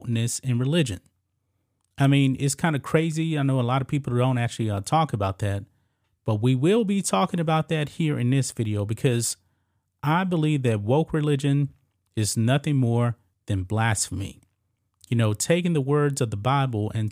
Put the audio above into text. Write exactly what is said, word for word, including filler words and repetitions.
in religion. I mean, it's kind of crazy. I know a lot of people don't actually uh, talk about that, but we will be talking about that here in this video, because I believe that woke religion is nothing more than blasphemy. You know, taking the words of the Bible and